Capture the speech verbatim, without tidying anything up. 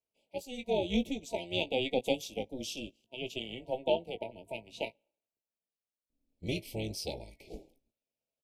它是一个 YouTube 上面的一个真实的故事，那就请影音同工可以帮忙放一下。Meet friends alike.